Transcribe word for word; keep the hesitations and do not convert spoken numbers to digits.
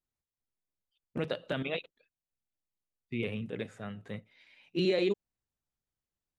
Pero ta- también hay, sí, es interesante. Y hay